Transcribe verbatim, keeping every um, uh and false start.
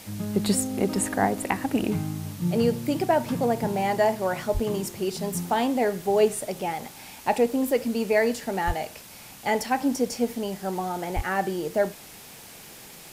It just, it describes Abby. And you think about people like Amanda who are helping these patients find their voice again after things that can be very traumatic. And talking to Tiffany, her mom, and Abby, they're